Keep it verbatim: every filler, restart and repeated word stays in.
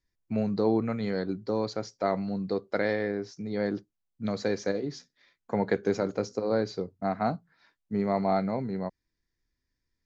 mundo uno, nivel dos hasta mundo tres, nivel, no sé, seis, como que te saltas todo eso. Ajá. Mi mamá no, mi mamá